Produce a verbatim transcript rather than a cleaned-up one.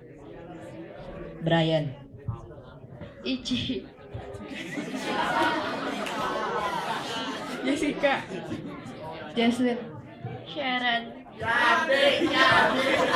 Brian. Ichi. Jessica. Jasmine. Sharon.